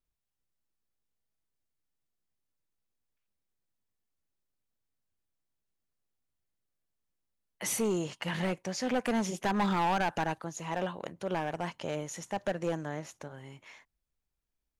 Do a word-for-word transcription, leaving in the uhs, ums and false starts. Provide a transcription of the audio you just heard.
Sí, correcto. Eso es lo que necesitamos ahora para aconsejar a la juventud. La verdad es que se está perdiendo esto de...